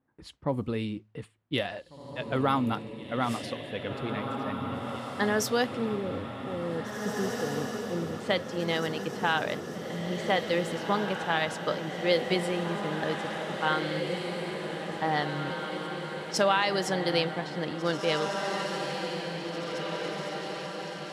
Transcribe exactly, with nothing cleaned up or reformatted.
it's probably if yeah around that around that sort of figure, between eight to ten years. And I was working with a producer and he said, do you know any guitarists? And he said there is this one guitarist, but he's really busy, he's in loads of different bands. Um, so I was under the impression that you wouldn't be able to